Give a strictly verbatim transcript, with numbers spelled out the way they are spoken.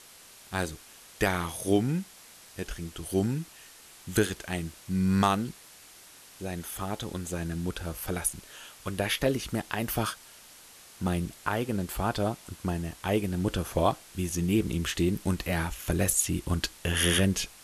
Also, darum, er trinkt rum, wird ein Mann seinen Vater und seine Mutter verlassen. Und da stelle ich mir einfach meinen eigenen Vater und meine eigene Mutter vor, wie sie neben ihm stehen und er verlässt sie und rennt